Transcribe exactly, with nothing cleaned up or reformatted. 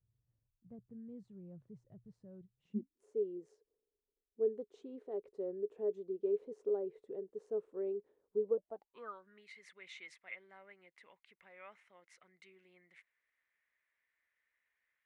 that the misery of this episode should cease. When the chief actor in the tragedy gave his life to end the suffering, we would but ill meet his wishes by allowing it to occupy our thoughts unduly in the